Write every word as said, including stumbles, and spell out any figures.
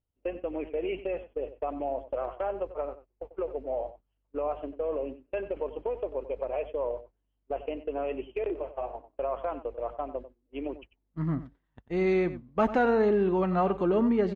contentos, muy felices. Estamos trabajando para hacerlo como lo hacen todos los intendentes, por supuesto, porque para eso la gente nos eligió y estamos trabajando, trabajando y mucho. Uh-huh. eh, ¿Va a estar el gobernador Colombi allí